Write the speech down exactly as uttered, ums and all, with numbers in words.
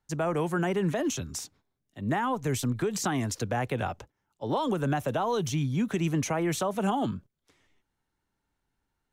It's about overnight inventions. And now there's some good science to back it up, along with a methodology you could even try yourself at home.